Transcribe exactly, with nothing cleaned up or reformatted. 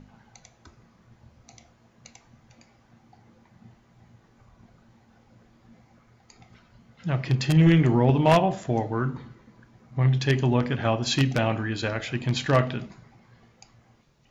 Now, continuing to roll the model forward, I'm going to take a look at how the seat boundary is actually constructed.